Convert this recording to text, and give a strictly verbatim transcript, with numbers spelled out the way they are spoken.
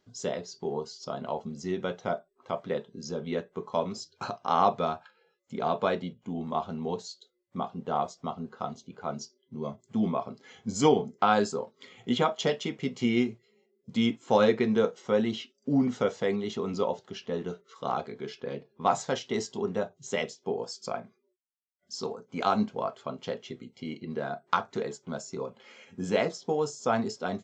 Selbstbewusstsein auf dem Silbertablett serviert bekommst, aber die Arbeit, die du machen musst, machen darfst, machen kannst, die kannst nur du machen. So, also, ich habe ChatGPT die folgende völlig unverfängliche und so oft gestellte Frage gestellt. Was verstehst du unter Selbstbewusstsein? So, die Antwort von ChatGPT in der aktuellsten Version. Selbstbewusstsein ist ein